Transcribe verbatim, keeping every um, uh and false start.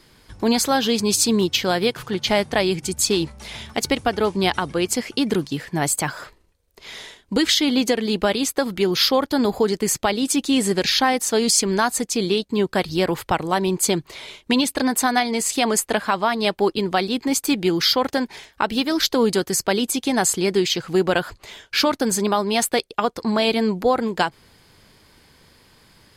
унесла жизни семи человек, включая троих детей. А теперь подробнее об этих и других новостях. Бывший лидер лейбористов Билл Шортон уходит из политики и завершает свою семнадцатилетнюю карьеру в парламенте. Министр национальной схемы страхования по инвалидности Билл Шортон объявил, что уйдет из политики на следующих выборах. Шортон занимал место от Мэрин Борнга.